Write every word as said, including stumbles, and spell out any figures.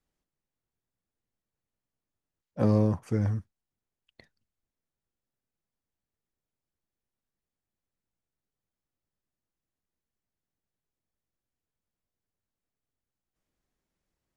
اه فاهم.